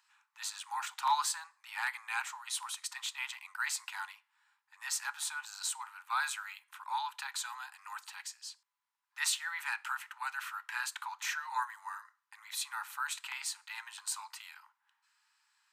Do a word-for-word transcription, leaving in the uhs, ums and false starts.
This is Marshall Tollison, the Ag and Natural Resource Extension Agent in Grayson County, and this episode is a sort of advisory for all of Texoma and North Texas. This year we've had perfect weather for a pest called true armyworm, and we've seen our first case of damage in Saltillo.